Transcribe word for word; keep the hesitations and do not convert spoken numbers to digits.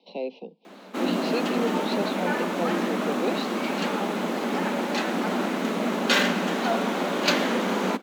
geven. Dus je zit in het proces van ik ben bewust.